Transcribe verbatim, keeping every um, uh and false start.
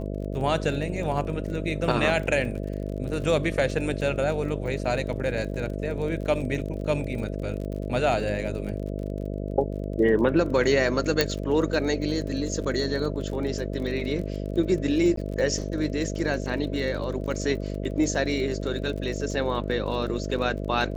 तो वहाँ चल लेंगे। वहाँ पे मतलब कि एकदम हाँ नया हाँ ट्रेंड, मतलब जो अभी फैशन में चल रहा है वो लोग वही सारे कपड़े रहते रखते हैं, वो भी कम, बिल्कुल कम कीमत पर। मजा आ जाएगा तुम्हें। ये मतलब बढ़िया है, मतलब एक्सप्लोर करने के लिए दिल्ली से बढ़िया जगह कुछ हो नहीं सकती मेरे लिए, क्योंकि दिल्ली ऐसे भी देश की राजधानी भी है और ऊपर से इतनी सारी हिस्टोरिकल प्लेसेस हैं वहाँ पे, और उसके बाद पार्क